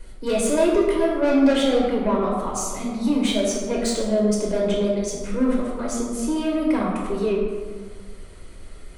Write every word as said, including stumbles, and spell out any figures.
Yesterday the Clarinda shall be one of us, and you shall sit next to her, Mister Benjamin, as a proof of my sincere regard for you.